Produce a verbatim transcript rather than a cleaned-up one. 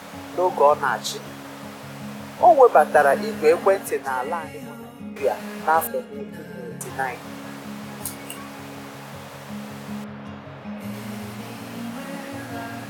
n'oge ọ na-achị. O webatara igwe ekwentị n'ala anyị bụ Naịjirịa n'afọ nineteen ninety-nine.